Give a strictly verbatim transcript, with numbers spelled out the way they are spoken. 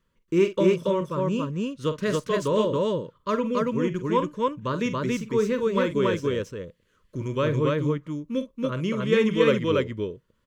এই অংশৰ পানী যথেষ্ট দ আৰু মোৰ ভৰি দুখন বালিত বেছিকৈহে সোমাই গৈ আছে। কোনোবাই হয়তো মোক টানি উলিয়াই নিব লাগিব।